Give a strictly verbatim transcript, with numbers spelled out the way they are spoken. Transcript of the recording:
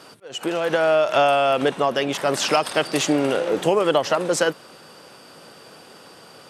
Ich spiele heute äh, mit einer, denke ich, ganz schlagkräftigen Truppe, wieder Stamm besetzt.